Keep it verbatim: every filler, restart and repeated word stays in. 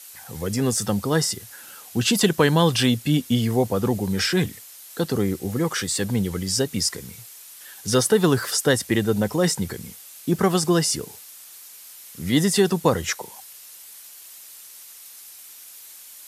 В одиннадцатом классе учитель поймал Джей Пи и его подругу Мишель, которые, увлекшись, обменивались записками, заставил их встать перед одноклассниками и провозгласил: «Видите эту парочку?